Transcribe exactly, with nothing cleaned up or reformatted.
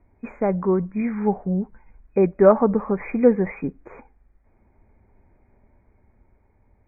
Isago Duvuru est d'ordre philosophique.